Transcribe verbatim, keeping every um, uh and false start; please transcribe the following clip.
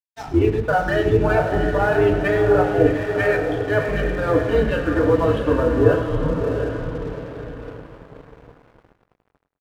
Ήδη τα μέλη μου έχουν πάρει email από και έχουν ενημερωθεί για το γεγονός της Σλοβακίας.